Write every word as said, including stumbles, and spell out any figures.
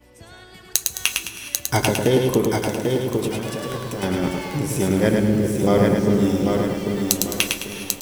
akakeko akakeko ziangani ziangani